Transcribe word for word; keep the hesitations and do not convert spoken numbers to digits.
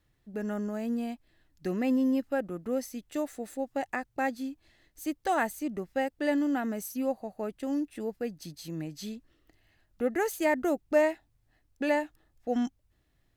Gbenɔnɔe nye domenyinyi ƒe ɖoɖo si tso fofo ƒe akpadzi si tɔ asiɖoƒe kple nunɔamesiwo xɔxɔ tso ŋutsuwo ƒe dzidzime dzi. Ɖoɖo sia ɖo kpe kple ƒom